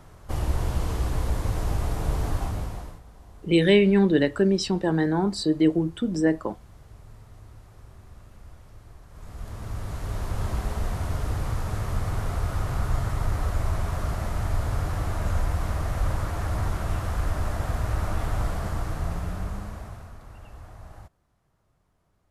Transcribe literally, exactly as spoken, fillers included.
Les réunions de la commission permanente se déroulent toutes à Caen.